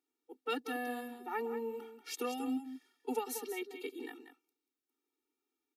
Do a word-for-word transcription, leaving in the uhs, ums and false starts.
und Böden, Wände, Strom und Wasserleitungen rein.